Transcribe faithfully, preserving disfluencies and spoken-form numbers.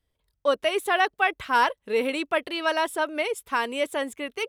ओतहि सड़क पर ठाढ़ रेहड़ी पटरी वला सभ मे स्थानीय संस्कृतिक